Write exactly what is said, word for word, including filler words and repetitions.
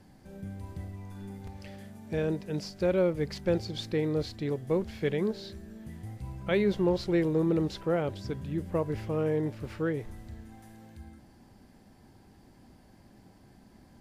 And instead of expensive stainless steel boat fittings, I use mostly aluminum scraps that you probably find for free.